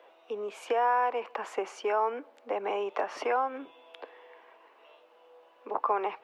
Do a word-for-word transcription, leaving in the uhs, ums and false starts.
iniciar esta sesión de meditación, busca un espacio